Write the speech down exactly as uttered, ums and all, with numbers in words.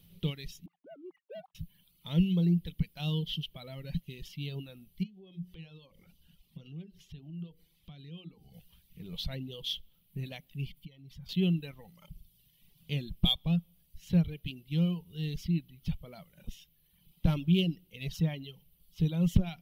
actores han malinterpretado sus palabras que decía un antiguo emperador, Manuel segundo Paleólogo, en los años de la cristianización de Roma. El Papa se arrepintió de decir dichas palabras. También en ese año se lanza